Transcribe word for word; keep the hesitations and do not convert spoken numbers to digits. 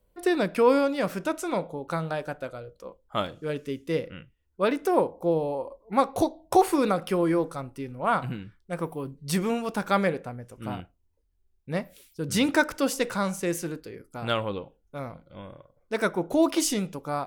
っていうのは教養にはふたつのこう考え方があると言われていて、はいうん、割とこう、まあ、こ古風な教養観っていうのは、うん、なんかこう自分を高めるためとか、うんね、人格として完成するというか、なるほど、うんうん、だからこう好奇心とか